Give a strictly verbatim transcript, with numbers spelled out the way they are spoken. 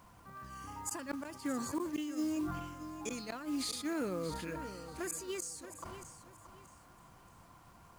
سلام بچه ها، خوبین؟ الهی شکر. راستی یه سوال